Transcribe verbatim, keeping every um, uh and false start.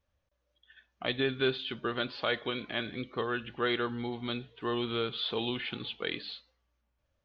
I did this to prevent cycling and encourage greater movement through the solution space.